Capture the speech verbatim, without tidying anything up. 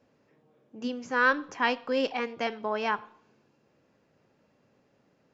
Dim Sum Chai Kuih and Tempoyak